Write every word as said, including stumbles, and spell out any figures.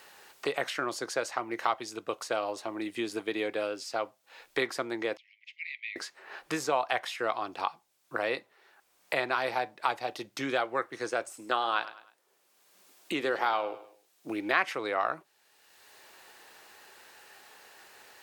the external success, how many copies the book sells, how many views the video does, how big something gets, how much money it makes. This is all extra on top, right? And I had, I've had to do that work because that's not either how we naturally are.